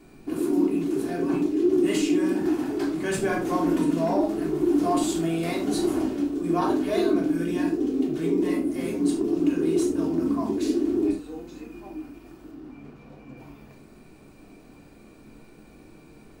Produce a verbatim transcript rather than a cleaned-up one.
The fourteenth of February this year, because we had problems with the ball and lost so many ends, we've had to pay them a area to bring the ends over the race, the older cocks.